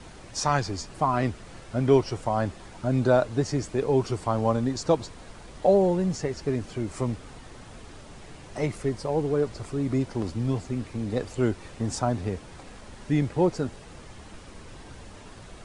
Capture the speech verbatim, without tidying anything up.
sizes, fine and ultra fine, and uh, this is the ultra fine one, and it stops all insects getting through, from aphids all the way up to flea beetles. Nothing can get through inside here. The important